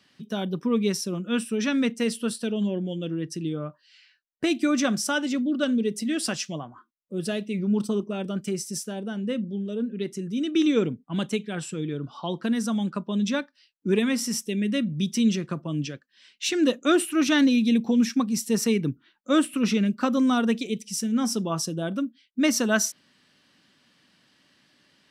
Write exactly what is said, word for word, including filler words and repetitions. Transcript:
miktarda progesteron, östrojen ve testosteron hormonları üretiliyor. Peki hocam sadece buradan mı üretiliyor? Saçmalama. Özellikle yumurtalıklardan, testislerden de bunların üretildiğini biliyorum. Ama tekrar söylüyorum, halka ne zaman kapanacak? Üreme sistemi de bitince kapanacak. Şimdi östrojenle ilgili konuşmak isteseydim, östrojenin kadınlardaki etkisini nasıl bahsederdim? Mesela